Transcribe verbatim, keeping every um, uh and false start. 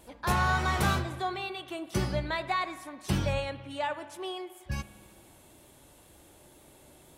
Oh, my mom is Dominican, Cuban, my dad is from Chile and P R, which means